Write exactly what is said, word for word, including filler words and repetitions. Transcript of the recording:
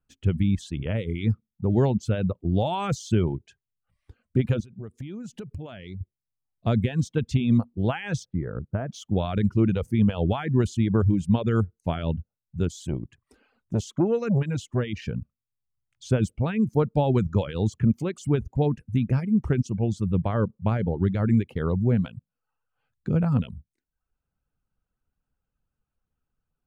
to V C A. The World said lawsuit because it refused to play against a team last year. That squad included a female wide receiver whose mother filed the suit. The school administration says playing football with Goyles conflicts with, quote, the guiding principles of the bar- Bible regarding the care of women. Good on them.